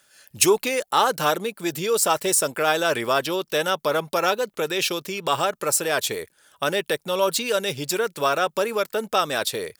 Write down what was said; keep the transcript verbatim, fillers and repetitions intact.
જો કે, આ ધાર્મિક વિધિઓ સાથે સંકળાયેલા રિવાજો તેના પરંપરાગત પ્રદેશોથી બહાર પ્રસર્યા છે અને ટેક્નોલોજી અને હિજરત દ્વારા પરિવર્તન પામ્યા છે.